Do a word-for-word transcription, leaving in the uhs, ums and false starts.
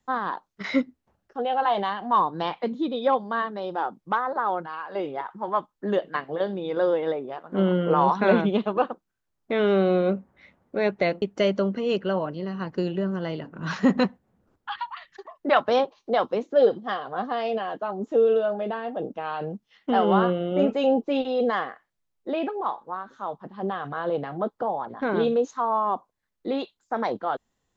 ค่ะเขาเรียกอะไรนะหมอแมะเป็นที่นิยมมากในแบบบ้านเรานะอะไรอย่างเงี้ยเพราะแบบเหลือหนังเรื่องนี้เลยอะไรอย่างเงี้ยมันอืมก็แบบล้ออะค่ะไรอย่างเงี้ยแบบเออเออแต่ติดใจตรงพระเอกหล่อนี่แหละค่ะคือเรื่องอะไรเหรอคะ เดี๋ยวไปเดี๋ยวไปสืบหามาให้นะจำชื่อเรื่องไม่ได้เหมือนกันอืแต่ว่าจริงมๆจีนอ่ะลี่ต้องบอกว่าเขาพัฒนามากเลยนะเมื่อก่อนอ่ะค่ะลี่ไม่ชอบลี่สมัยก่อน